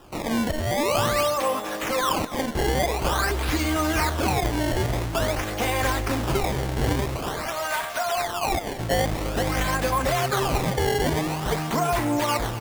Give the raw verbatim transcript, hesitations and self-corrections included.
I don't ever grow up.